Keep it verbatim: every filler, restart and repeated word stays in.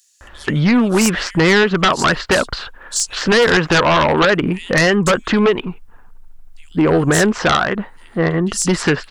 You weave snares about my steps. Snares there are already, and but too many. The old man sighed, and desisted.